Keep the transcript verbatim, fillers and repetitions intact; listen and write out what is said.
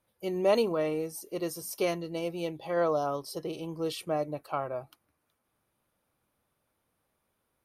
In many ways, it is a Scandinavian parallel to the English Magna Carta.